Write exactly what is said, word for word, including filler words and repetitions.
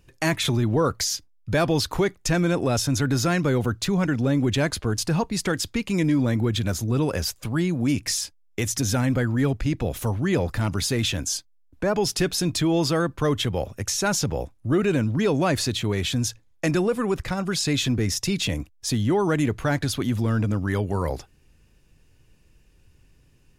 actually works. Babbel's quick ten-minute lessons are designed by over two hundred language experts to help you start speaking a new language in as little as three weeks. It's designed by real people for real conversations. Babbel's tips and tools are approachable, accessible, rooted in real-life situations, and delivered with conversation-based teaching, so you're ready to practice what you've learned in the real world.